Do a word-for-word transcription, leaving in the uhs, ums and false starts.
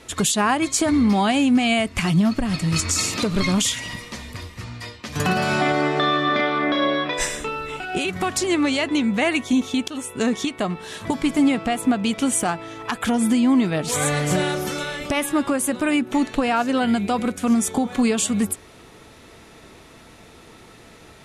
S Košarića, moje ime je Tanja Obradović. Dobrodošli. I počinjemo jednim velikim hitl, hitom. U pitanju je pesma Beatlesa Across the Universe. Pesma koja se prvi put pojavila na dobrotvornom skupu još u decembru